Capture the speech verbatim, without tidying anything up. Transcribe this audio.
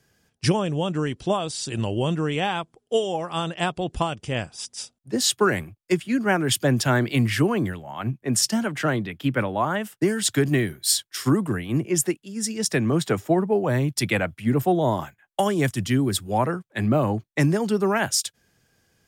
Join Wondery Plus in the Wondery app or on Apple Podcasts. This spring, if you'd rather spend time enjoying your lawn instead of trying to keep it alive, there's good news. TruGreen is the easiest and most affordable way to get a beautiful lawn. All you have to do is water and mow, and they'll do the rest.